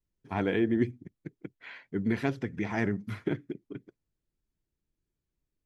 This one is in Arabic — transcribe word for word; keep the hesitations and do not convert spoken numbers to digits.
على عيني. ابن خالتك بيحارب.